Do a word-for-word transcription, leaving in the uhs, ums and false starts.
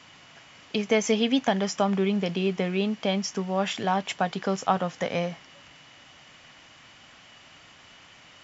if there's a heavy thunderstorm during the day, the rain tends to wash large particles out of the air